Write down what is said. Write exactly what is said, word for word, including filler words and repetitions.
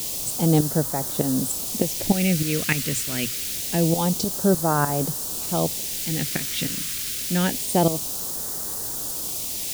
and imperfections. This point of view I dislike. I want to provide help and affection, not settle